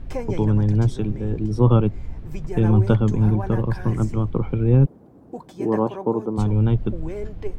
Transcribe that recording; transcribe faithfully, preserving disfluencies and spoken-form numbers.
وأنتوا من الناس اللي اللي ظهرت في منتخب إنجلترا أصلا قبل ما تروح الريال، وراشفورد مع اليونايتد